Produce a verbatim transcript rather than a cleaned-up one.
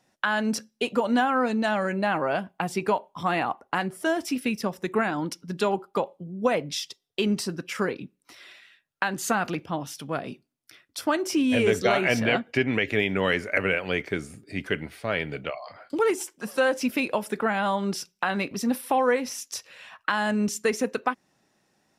And it got narrower and narrower and narrower as he got high up. And thirty feet off the ground, the dog got wedged into the tree and sadly passed away. twenty years and guy, later... And didn't make any noise, evidently, because he couldn't find the dog. Well, it's thirty feet off the ground, and it was in a forest. And they said that back